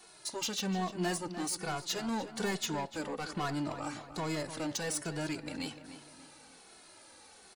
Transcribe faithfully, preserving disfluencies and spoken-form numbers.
Slušat ćemo neznatno skraćenu treću operu Rahmaninova, to je Francesca da Rimini.